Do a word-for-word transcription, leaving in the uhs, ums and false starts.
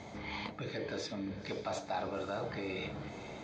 vegetación que pastar, ¿verdad? Que